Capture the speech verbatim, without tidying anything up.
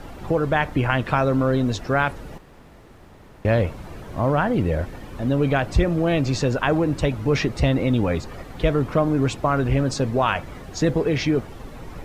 quarterback behind Kyler Murray in this draft. Okay. All righty there. And then we got Tim Wins. He says, I wouldn't take Bush at ten anyways. Kevin Crumley responded to him and said, why? Simple issue of